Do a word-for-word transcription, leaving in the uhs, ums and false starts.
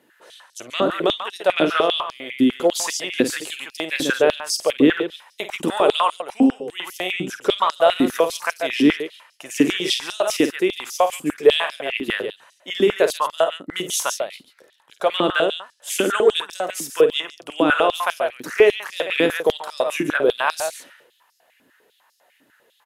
Du membre d'état-major et des conseillers de la sécurité nationale disponibles écouteront alors le court briefing du commandant des forces stratégiques qui dirige l'entièreté des forces nucléaires américaines. Il est à ce moment midi cinq. Le commandant, selon le temps disponible, doit alors faire un très très bref compte rendu de la menace